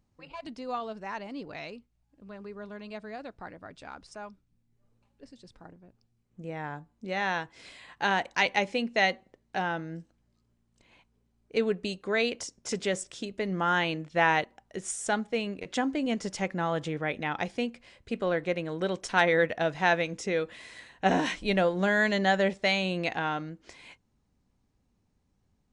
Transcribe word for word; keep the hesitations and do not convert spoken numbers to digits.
We had to do all of that anyway when we were learning every other part of our job. So this is just part of it. Yeah. Yeah. Uh, I, I think that um, it would be great to just keep in mind that something jumping into technology right now, I think people are getting a little tired of having to, uh, you know, learn another thing. Um,